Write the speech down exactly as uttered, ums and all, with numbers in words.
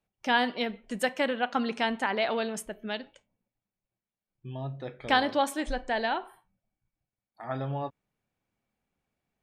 كان بتتذكر الرقم اللي كانت عليه أول ما استثمرت؟ ما أتذكر. كانت واصلة ثلاثة آلاف على ما